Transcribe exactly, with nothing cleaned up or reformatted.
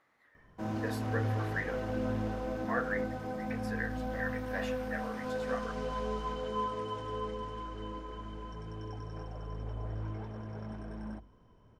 Desperate for freedom, Marguerite reconsiders, but her confession never reaches Robert.